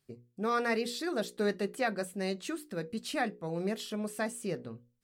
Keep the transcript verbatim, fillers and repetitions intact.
но она решила, что это тягостное чувство – печаль по умершему соседу.